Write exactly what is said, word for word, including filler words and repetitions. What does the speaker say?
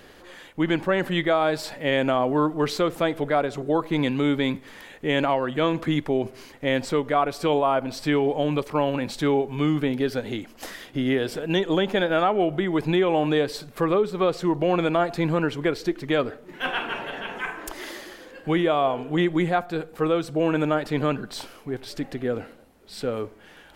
We've been praying for you guys, and uh, we're we're so thankful God is working and moving in our young people, and so God is still alive and still on the throne and still moving, isn't He? He is. Lincoln, and I will be with Neil on this. For those of us who were born in the nineteen hundreds, we've got to stick together. we um, we we have to. For those born in the nineteen hundreds, we have to stick together. So.